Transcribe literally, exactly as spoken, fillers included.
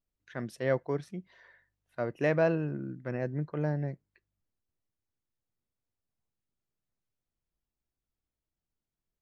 شمسية وكرسي، فبتلاقي بقى البني آدمين كلها هناك.